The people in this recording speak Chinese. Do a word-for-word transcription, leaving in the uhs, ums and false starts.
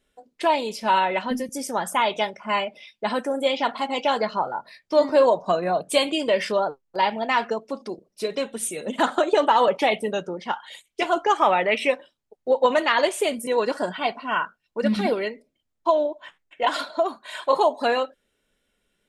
转一圈儿，然后就继续往下一站开，然后中间上拍拍照就好了。多亏我朋友坚定的说来摩纳哥不赌，绝对不行，然后硬把我拽进了赌场。然后更好玩的是，我我们拿了现金，我就很害怕，我就怕有人偷。然后我和我朋友